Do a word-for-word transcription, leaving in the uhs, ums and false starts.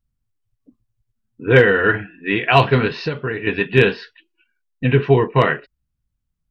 There, the alchemist separated the disc into four parts.